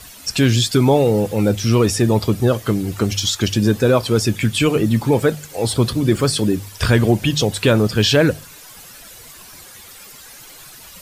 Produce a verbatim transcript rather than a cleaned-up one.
Parce que justement, on, on a toujours essayé d'entretenir, comme, comme je, ce que je te disais tout à l'heure, tu vois, cette culture. Et du coup, en fait, on se retrouve des fois sur des très gros pitchs, en tout cas à notre échelle.